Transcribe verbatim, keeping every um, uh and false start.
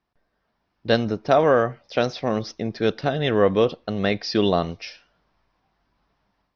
Then the tower transforms into a tiny robot and makes you lunch.